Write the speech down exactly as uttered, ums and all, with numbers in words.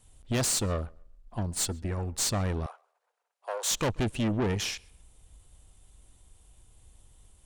"Yes, sir," answered the old sailor. "I'll stop if you wish."